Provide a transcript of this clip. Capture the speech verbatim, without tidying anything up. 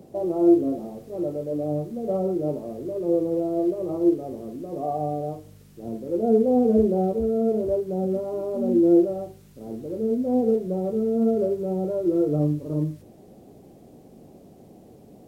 la la la la